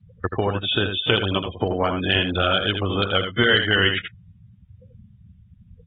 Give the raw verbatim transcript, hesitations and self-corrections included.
report. It's, it's certainly not the full one, and uh, it was a, a very, very